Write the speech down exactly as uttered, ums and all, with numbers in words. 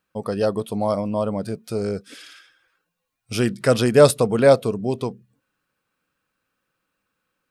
O kad jeigu tu nori matyti, žaid, kad žaidėjas tobulėtų ir būtų